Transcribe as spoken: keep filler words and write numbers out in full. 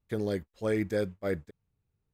can like play Dead by Day